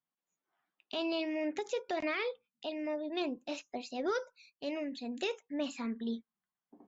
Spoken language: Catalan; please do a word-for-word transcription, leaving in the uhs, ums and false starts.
En el muntatge tonal, el moviment és percebut en un sentit més ampli.